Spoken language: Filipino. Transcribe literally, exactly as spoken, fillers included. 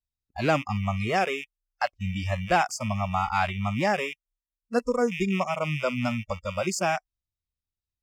alam ang mangyayari at hindi handa sa mga maaaring mangyari, natural ding makaramdam ng pagkabalisa,